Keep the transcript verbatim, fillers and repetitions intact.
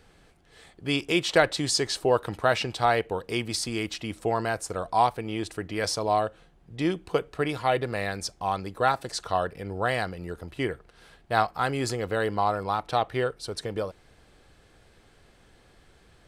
The H two sixty-four compression type or A V C H D formats that are often used for D S L R do put pretty high demands on the graphics card and RAM in your computer. Now, I'm using a very modern laptop here, so it's going to be able to